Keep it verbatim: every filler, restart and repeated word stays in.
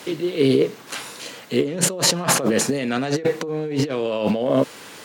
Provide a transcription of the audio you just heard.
で演奏しますとですねななじゅっぷん以上も